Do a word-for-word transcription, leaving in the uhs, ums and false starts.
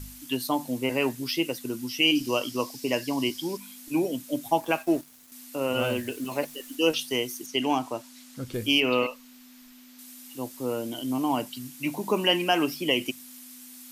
de sang qu'on verrait au boucher, parce que le boucher, il doit, il doit couper la viande et tout. Nous, on, on prend que la peau. Euh, ouais. le, le reste de la bidoche, c'est, c'est, c'est loin, quoi. Okay. Et euh, donc, euh, non, non. Et puis, du coup, comme l'animal aussi, il a été